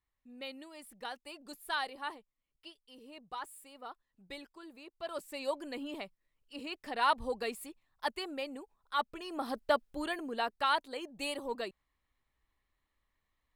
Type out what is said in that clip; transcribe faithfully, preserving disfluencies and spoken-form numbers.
ਮੈਨੂੰ ਇਸ ਗੱਲ 'ਤੇ ਗੁੱਸਾ ਆ ਰਿਹਾ ਹੈ ਕੀ ਇਹ ਬੱਸ ਸੇਵਾ ਬਿਲਕੁਲ ਵੀ ਭਰੋਸੇਯੋਗ ਨਹੀਂ ਹੈ। ਇਹ ਖ਼ਰਾਬ ਹੋ ਗਈ ਸੀ ਅਤੇ ਮੈਨੂੰ ਆਪਣੀ ਮਹੱਤਵਪੂਰਣ ਮੁਲਾਕਾਤ ਲਈ ਦੇਰ ਹੋ ਗਈ!